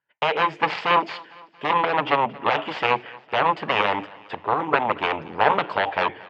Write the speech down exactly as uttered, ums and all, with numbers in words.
It is the Saints game managing, like you say, getting to the end to go and win the game, run the clock out,